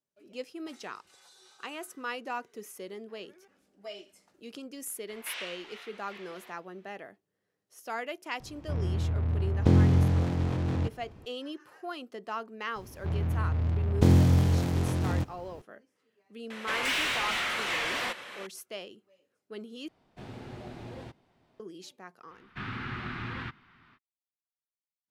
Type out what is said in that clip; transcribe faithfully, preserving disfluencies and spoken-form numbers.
Give him a job. I ask my dog to sit and wait. Wait. You can do sit and stay if your dog knows that one better. Start attaching the leash or putting the harness on. If at any point the dog mouths or gets up, remove the leash and start all over. Remind your dog to wait or stay. When he the leash back on.